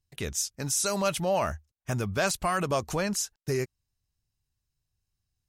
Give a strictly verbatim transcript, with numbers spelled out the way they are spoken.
and so much more. And the best part about Quince, they